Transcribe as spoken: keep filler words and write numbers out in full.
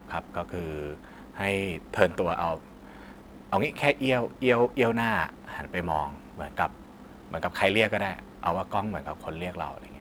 ครับก็คือให้เทิร์นตัวเอาเอางี้แค่เอี้ยวเอี้ยวเอี้ยวหน้าหันไปมองเหมือนกับเหมือนกับใครเรียกก็ได้เอาว่ากล้องเหมือนกับคนเรียกเราอะไรเงี้ย